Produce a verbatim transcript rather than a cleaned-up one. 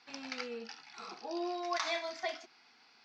Oh, and it looks like